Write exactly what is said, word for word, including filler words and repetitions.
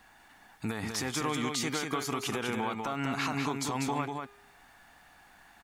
네, 제주로 유치될 것으로 기대를 모았던 한국 정보화